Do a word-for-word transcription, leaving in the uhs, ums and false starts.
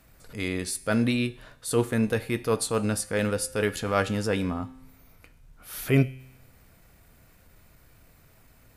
i spendy. Jsou fintechy to, co dneska investory převážně zajímá? Fin...